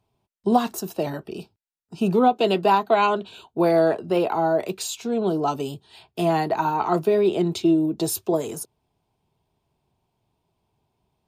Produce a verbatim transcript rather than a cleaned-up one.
lots of therapy. He grew up in a background where they are extremely lovey and uh, are very into displays.